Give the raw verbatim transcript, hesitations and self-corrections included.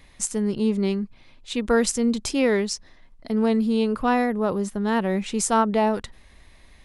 In the evening, she burst into tears, and when he inquired what was the matter, she sobbed out,